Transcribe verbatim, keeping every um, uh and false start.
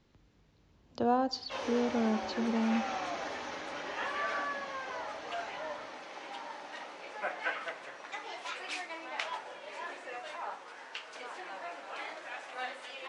двадцать первое октября.